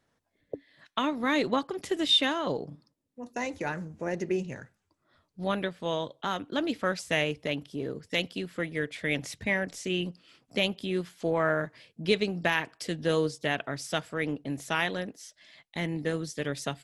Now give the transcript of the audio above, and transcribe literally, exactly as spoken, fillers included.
All right. Welcome to the show. Well, thank you. I'm glad to be here. Wonderful. Um, let me first say thank you. Thank you for your transparency. Thank you for giving back to those that are suffering in silence and those that are suffering